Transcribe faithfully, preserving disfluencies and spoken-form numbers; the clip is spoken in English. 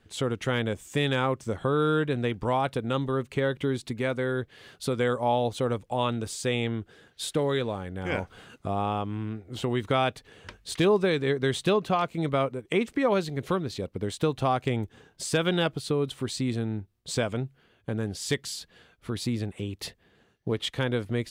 sort of trying to thin out the herd, and they brought a number of characters together, so they're all sort of on the same storyline now. Yeah. Um, so we've got still they're, they're they're still talking about H B O hasn't confirmed this yet, but they're still talking seven episodes for season seven, and then six for season eight, which kind of makes